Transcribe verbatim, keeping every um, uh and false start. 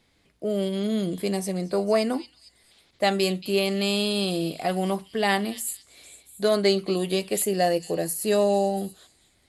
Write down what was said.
un financiamiento bueno. También tiene algunos planes donde incluye que si la decoración